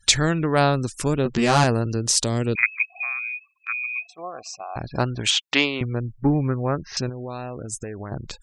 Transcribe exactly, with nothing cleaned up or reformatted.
turned around the foot of the island and started to our side, under steam and booming once in a while as they went.